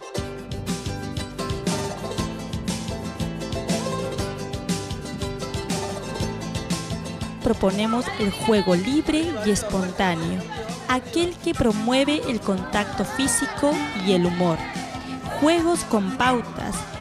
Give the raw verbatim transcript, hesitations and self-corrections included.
Proponemos el juego libre y espontáneo, aquel que promueve el contacto físico y el humor. Juegos con pautas